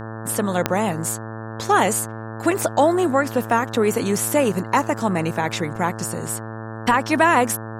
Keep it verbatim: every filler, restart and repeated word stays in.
similar brands. Plus, Quince only works with factories that use safe and ethical manufacturing practices. Pack your bags